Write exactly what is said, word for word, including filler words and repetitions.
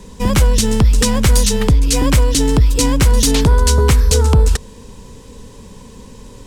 Я тоже, я тоже, я тоже, я тоже.